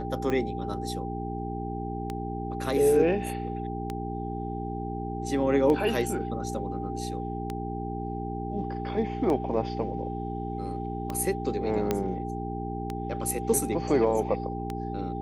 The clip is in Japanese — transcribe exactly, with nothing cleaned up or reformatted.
ったトレーニングは何でしょう？まあ、回数、えー、一番俺が多く回数をこなしたものは何でしょう？多く回数をこなしたもの、うん、まあ、セットでもいいかな、うん、やっぱセット数でいく、ね、セット数が多かったもん。